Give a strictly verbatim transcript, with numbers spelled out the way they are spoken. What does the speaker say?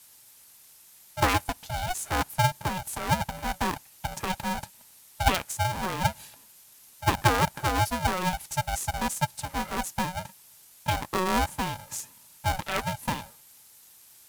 Five apiece at four point seven about titled Gets the Brief. The girl calls a brief to be submissive to her husband in all things, in everything.